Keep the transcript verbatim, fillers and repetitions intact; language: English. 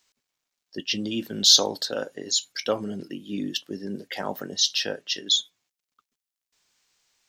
The Genevan Psalter is predominantly used within the Calvinist churches.